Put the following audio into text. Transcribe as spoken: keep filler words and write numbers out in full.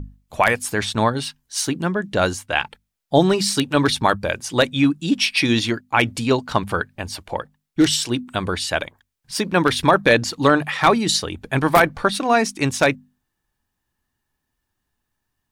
quiets their snores, Sleep Number does that. Only Sleep Number smart beds let you each choose your ideal comfort and support, your Sleep Number setting. Sleep Number smart beds learn how you sleep and provide personalized insight